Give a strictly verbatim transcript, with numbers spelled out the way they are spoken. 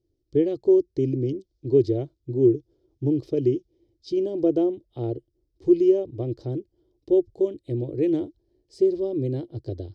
ᱯᱮᱲᱟ ᱠᱚ ᱛᱤᱞᱢᱤᱧ, ᱜᱚᱡᱟ, ᱜᱩᱲ, ᱢᱩᱝᱯᱷᱚᱞᱤ, ᱪᱤᱱᱟ ᱵᱟᱫᱟᱢ ᱟᱨ ᱯᱷᱩᱞᱤᱭᱟ ᱵᱟᱝᱠᱷᱟᱱ ᱯᱚᱯᱠᱚᱨᱱ ᱮᱢᱚᱜ ᱨᱮᱱᱟᱜ ᱥᱮᱨᱣᱟ ᱢᱮᱱᱟᱜ ᱟᱠᱟᱫᱟ ᱾